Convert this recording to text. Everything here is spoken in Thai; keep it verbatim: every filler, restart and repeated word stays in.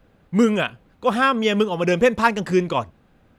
มึงอ่ะก็ห้ามเมียมึงออกมาเดินเพ่นพ่านกลางคืนก่อน